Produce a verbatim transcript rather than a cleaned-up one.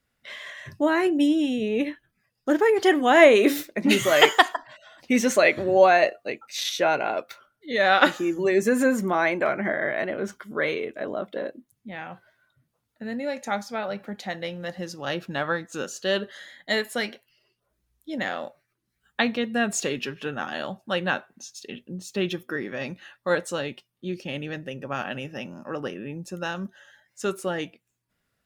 Why me? What about your dead wife? And he's like, he's just like, what? Like, shut up. Yeah. And he loses his mind on her, and it was great. I loved it. Yeah. And then he, like, talks about, like, pretending that his wife never existed. And it's like, you know, I get that stage of denial. Like, not stage, stage of grieving, where it's like, you can't even think about anything relating to them. So it's like,